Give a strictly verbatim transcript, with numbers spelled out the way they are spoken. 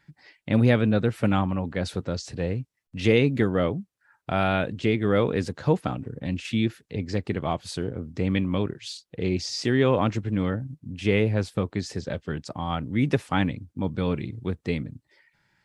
And we have another phenomenal guest with us today, Jay Garreau. Uh, Jay Garreau is a co-founder and chief executive officer of Damon Motors. A serial entrepreneur, Jay has focused his efforts on redefining mobility with Damon.